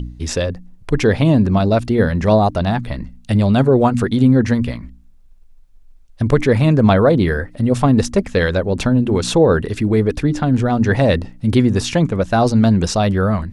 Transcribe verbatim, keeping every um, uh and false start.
he said. "Put your hand in my left ear and draw out the napkin, and you'll never want for eating or drinking. And put your hand in my right ear, and you'll find a stick there that will turn into a sword if you wave it three times round your head and give you the strength of a thousand men beside your own."